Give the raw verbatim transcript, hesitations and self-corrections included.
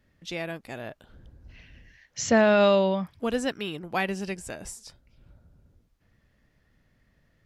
Gee, I don't get it. So... What does it mean? Why does it exist?